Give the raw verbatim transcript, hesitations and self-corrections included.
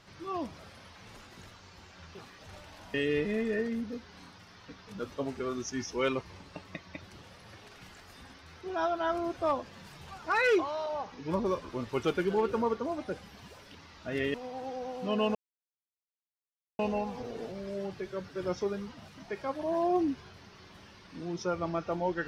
No. Ey, no. No estamos quedando sin suelo. Cuidado, Naruto. ¡Ay! Oh. Bueno, por suerte que muévete, muévete, muévete. Ay, ay, ay. No, no, no. No, no, no. Te pedazo de. Te cabrón. Usa la matamoca.